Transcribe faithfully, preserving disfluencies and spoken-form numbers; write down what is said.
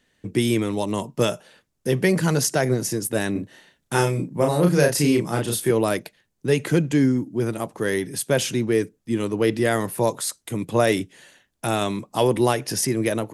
beam and whatnot, but they've been kind of stagnant since then. And when I look at their team, I just feel like they could do with an upgrade, especially with, you know, the way De'Aaron Fox can play. Um, I would like to see them get an upgrade.